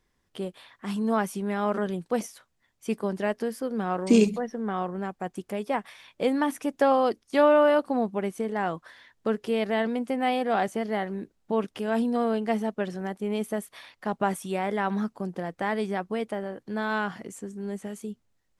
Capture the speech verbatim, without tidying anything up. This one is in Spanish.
que, ay, no, así me ahorro el impuesto. Si contrato eso, me ahorro un Sí, impuesto, me ahorro una plática y ya. Es más que todo, yo lo veo como por ese lado, porque realmente nadie lo hace real, porque, ay, no, venga, esa persona tiene estas capacidades, la vamos a contratar, ella puede, ta, ta". No, eso no es así.